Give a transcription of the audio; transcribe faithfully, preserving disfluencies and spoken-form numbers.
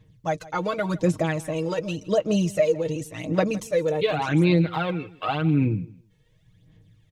Like, I wonder what this guy is saying. Let me let me say what he's saying. Let me say what I yeah, think. Yeah, I mean, saying. I'm I'm